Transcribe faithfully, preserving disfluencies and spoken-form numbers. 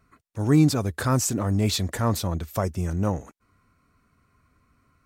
Marines are the constant our nation counts on to fight the unknown.